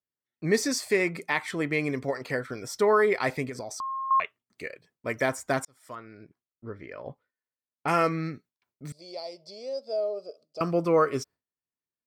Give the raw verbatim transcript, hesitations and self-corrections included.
Missus Fig actually being an important character in the story, I think is also quite good. Like that's that's a fun reveal. Um, the idea though that Dumbledore is